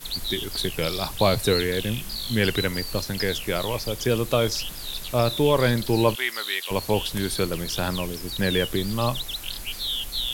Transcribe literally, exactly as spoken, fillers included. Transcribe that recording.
yksiköllä viisisataakolmekymmentäkahdeksan mielipidemittausten keskiarvossa. Et sieltä taisi ää, tuorein tulla viime viikolla Fox Newsilta, missä hän oli siis neljä pinnaa